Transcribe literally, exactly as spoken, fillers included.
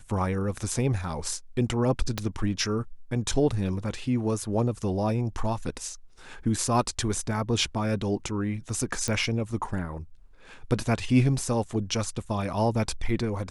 friar of the same house, interrupted the preacher and told him that he was one of the lying prophets, who sought to establish by adultery the succession of the crown, but that he himself would justify all that Peto had